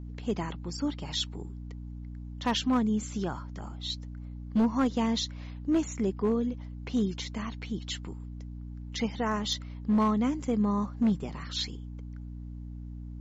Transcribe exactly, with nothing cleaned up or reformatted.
پدر بزرگش بود. چشمانی سیاه داشت. موهایش مثل گل پیچ در پیچ بود. چهرهش مانند ماه می درخشید.